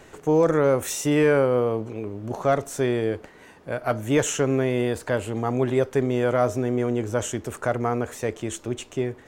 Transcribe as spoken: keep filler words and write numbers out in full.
пор все бухарцы обвешаны, скажем, амулетами разными, у них зашиты в карманах всякие штучки.